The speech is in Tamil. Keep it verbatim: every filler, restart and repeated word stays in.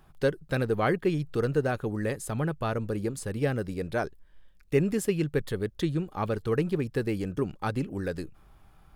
புத்தர் தனது வாழ்க்கையைத் துறந்ததாக உள்ள சமண பாரம்பரியம் சரியானது என்றால், தென்திசையில் பெற்ற வெற்றியும் அவர் தொடங்கி வைத்ததே என்றும் அதில் உள்ளது.